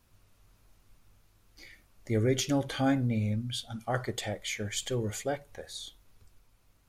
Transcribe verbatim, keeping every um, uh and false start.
The original town names and architecture still reflect this.